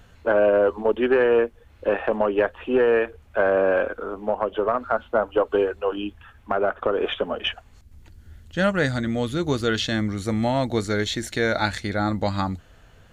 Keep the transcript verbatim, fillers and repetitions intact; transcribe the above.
مدیر حمایتی مهاجران هستم یا به نوعی مددکار اجتماعیشم. جناب ریحانی، موضوع گزارش امروز ما گزارشی است که اخیراً با هم